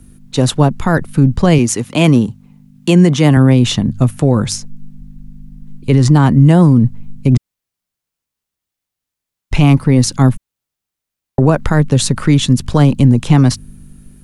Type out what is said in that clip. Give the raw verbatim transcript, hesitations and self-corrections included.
just what part food plays, if any, in the generation of force. It is not known exactly pancreas are or what part the secretions play in the chemistry